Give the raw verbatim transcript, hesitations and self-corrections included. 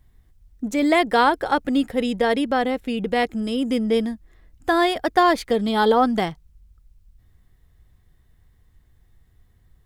जेल्लै गाह्क अपनी खरीदारी बारै फीडबैक नेईं दिंदे न तां एह् हताश करने आह्‌ला होंदा ऐ।